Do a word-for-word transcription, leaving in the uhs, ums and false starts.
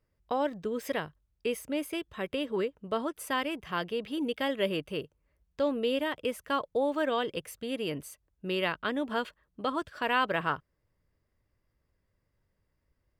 और दूसरा, इसमें से फटे हुए बहुत सारे धागे भी निकल रहे थे, तो मेरा इसका ओवरऑल एक्सपीरियंस, मेरा अनुभव बहुत खराब रहा।